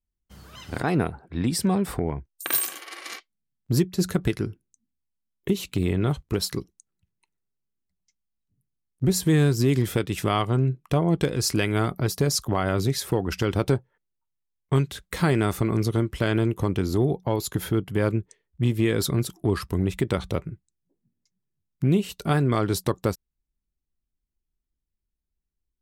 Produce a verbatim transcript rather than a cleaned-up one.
Rainer, lies mal vor. Siebtes Kapitel. Ich gehe nach Bristol. Bis wir segelfertig waren, dauerte es länger, als der Squire sich's vorgestellt hatte, und keiner von unseren Plänen konnte so ausgeführt werden, wie wir es uns ursprünglich gedacht hatten. Nicht einmal des Doktors